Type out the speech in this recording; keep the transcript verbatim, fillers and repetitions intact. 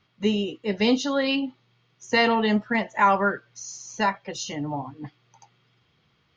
The eventually settled in Prince Albert, Saskatchewan.